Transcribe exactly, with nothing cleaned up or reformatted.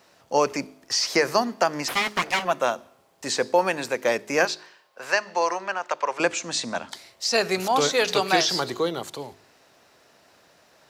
ότι σχεδόν τα μισά επαγγέλματα της επόμενης δεκαετίας δεν μπορούμε να τα προβλέψουμε σήμερα. Σε δημόσιες δομές. Το πιο σημαντικό είναι αυτό.